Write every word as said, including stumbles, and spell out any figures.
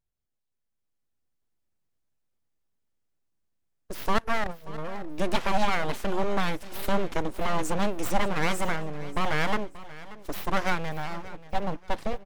الصراحة دي دي حقيقة، علشان هما تحسهم كانوا في زمان جزيرة منعزلة عن باقي العالم. فالصراحة يعني أنا ده منطقي.